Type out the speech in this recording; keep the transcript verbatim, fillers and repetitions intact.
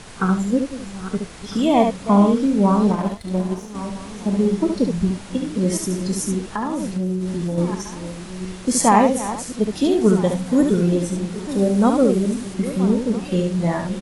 As a result, he had only one life to lose, and it would be interesting to see as he was. Besides, the king would have good reason to acknowledge him if he came down.